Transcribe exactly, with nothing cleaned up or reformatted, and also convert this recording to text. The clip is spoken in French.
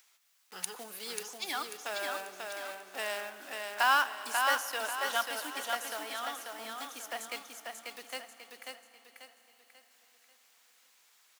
Mmh. Qu'on vit aussi, aussi, hein. aussi euh, euh, euh, euh, ah, il se ah, passe, il se passe j'ai l'impression qu'il se passe rien, on dit qu'il se passe quelque chose, peut-être, peut-être.